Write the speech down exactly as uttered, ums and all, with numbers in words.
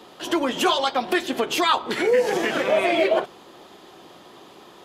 Stew his jaw like I'm fishing for trout.